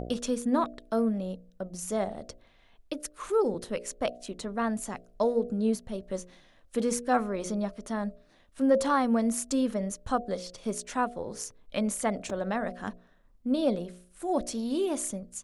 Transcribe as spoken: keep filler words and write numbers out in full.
It is not only absurd, it's cruel to expect you to ransack old newspapers for discoveries in Yucatan from the time when Stevens published his travels in Central America, nearly forty years since.